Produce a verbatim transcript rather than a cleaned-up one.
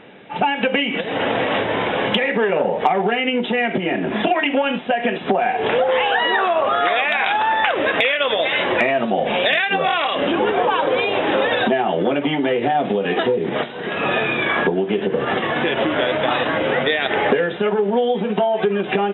Time to beat. Gabriel, our reigning champion, forty-one seconds flat. Yeah. Animal. Animal. Animal. Now, one of you may have what it takes, but we'll get to that. Yeah. There are several rules involved in this contest.